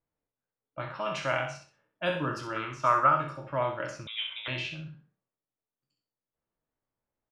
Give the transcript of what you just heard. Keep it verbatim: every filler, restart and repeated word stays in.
By contrast, Edward's reign saw radical progress in information.